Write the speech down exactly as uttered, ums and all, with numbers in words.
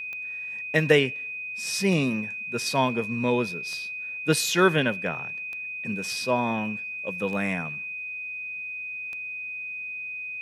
And they sing the song of Moses, the servant of God, and the song of the Lamb.